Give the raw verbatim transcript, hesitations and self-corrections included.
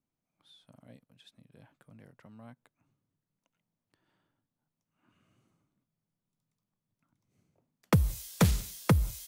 Sorry, we just need to go into our drum rack.